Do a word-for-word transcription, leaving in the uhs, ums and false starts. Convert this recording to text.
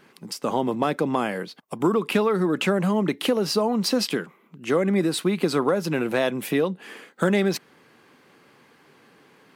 It's the home of Michael Myers, a brutal killer who returned home to kill his own sister. Joining me this week is a resident of Haddonfield. Her name is